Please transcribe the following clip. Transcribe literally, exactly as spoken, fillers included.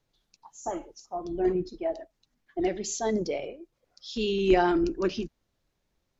site. It's called Learning Together. And every Sunday, he, um, what he